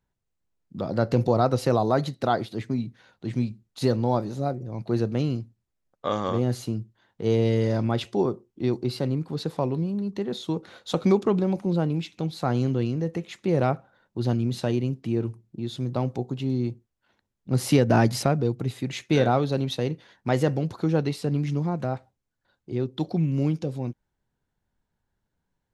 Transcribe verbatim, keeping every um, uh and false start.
Da, da temporada, sei lá, lá de trás, dois mil, dois mil e dezenove, sabe? É uma coisa bem, bem Aham. assim. É, mas, pô, eu, esse anime que você falou me, me interessou. Só que o meu problema com os animes que estão saindo ainda é ter que esperar os animes saírem inteiro. Isso me dá um pouco de ansiedade, sabe? Eu prefiro É. esperar os animes saírem, mas é bom porque eu já deixo esses animes no radar. Eu tô com muita vontade.